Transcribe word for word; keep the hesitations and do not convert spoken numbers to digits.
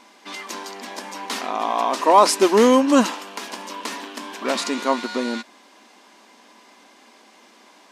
Uh, across the room, resting comfortably in